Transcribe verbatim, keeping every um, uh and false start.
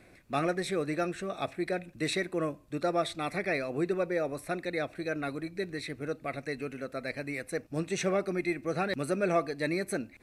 বাংলাদেশে অধিকাংশ আফ্রিকার দেশের কোনো দূতাবাস না থাকায় অবৈধভাবে অবস্থানকারী আফ্রিকার নাগরিকদের দেশে ফেরত পাঠাতে জটিলতা দেখা দিয়েছে। মন্ত্রিসভা কমিটির প্রধান মোজাম্মেল হক জানিয়েছেন,